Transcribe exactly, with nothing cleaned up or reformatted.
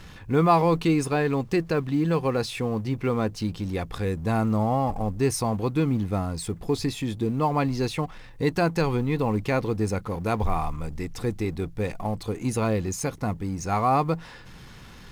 Le Maroc et Israël ont établi leurs relations diplomatiques il y a près d'un an, en décembre deux mille vingt. Ce processus de normalisation est intervenu dans le cadre des accords d'Abraham, des traités de paix entre Israël et certains pays arabes.